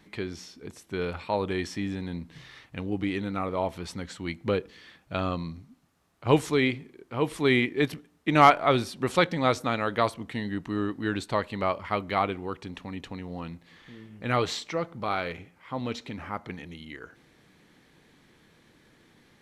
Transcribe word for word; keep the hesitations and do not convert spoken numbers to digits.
because it's the holiday season and, and we'll be in and out of the office next week. But um, hopefully, hopefully it's, you know, I, I was reflecting last night in our Gospel Community group. We were, we were just talking about how God had worked in twenty twenty-one. Mm-hmm. And I was struck by how much can happen in a year.